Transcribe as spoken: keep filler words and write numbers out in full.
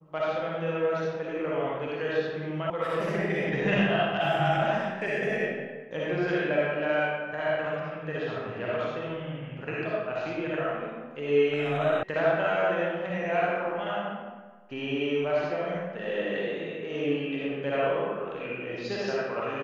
básicamente de ver esa película cuando te crees un mal entonces la, la, está bastante interesante. Ya para hacer un recap así bien rápido, eh, Ah, trata de un general romano que básicamente el, el emperador, el, el César, por así